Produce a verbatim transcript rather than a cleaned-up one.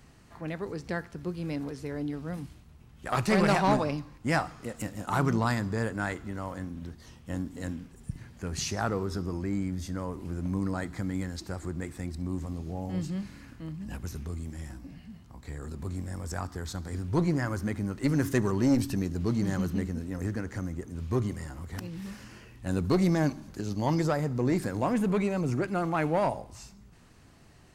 Whenever it was dark, the boogeyman was there in your room. Yeah, I'll tell you what happened. In the hallway. Yeah, and I would lie in bed at night, you know, and and and the shadows of the leaves, you know, with the moonlight coming in and stuff would make things move on the walls. Mm-hmm. Mm-hmm. That was the boogeyman. Mm-hmm. Okay, or the boogeyman was out there or something. The boogeyman was making the, even if they were leaves to me, the boogeyman mm-hmm. was making the, you know, he's going to come and get me. The boogeyman, okay? Mm-hmm. And the boogeyman, as long as I had belief in it, as long as the boogeyman was written on my walls,